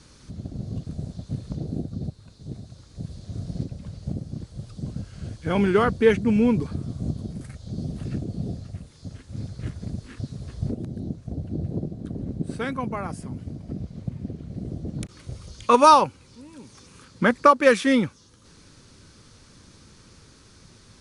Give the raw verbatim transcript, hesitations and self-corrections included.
É o melhor peixe do mundo. Sem comparação. Ô Val, hum. como é que tá o peixinho?